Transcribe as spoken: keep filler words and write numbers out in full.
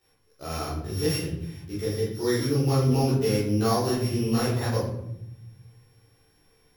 um, position, because if for even one moment they acknowledge you might have a